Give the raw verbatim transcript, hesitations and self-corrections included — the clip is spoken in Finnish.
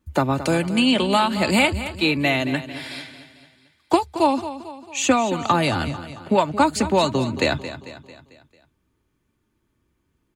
Toi on niin lahja. Hetkinen. Koko shown ajan. Huom, kaksi ja puoli tuntia.